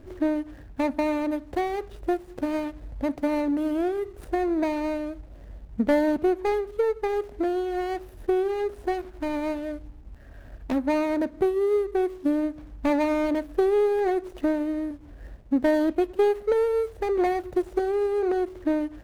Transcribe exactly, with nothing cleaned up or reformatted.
I wanna touch the sky, don't tell me it's a lie. Baby, when you're with me, I feel so high. I wanna be with you, I wanna feel it's true. Baby, give me some love to see me through.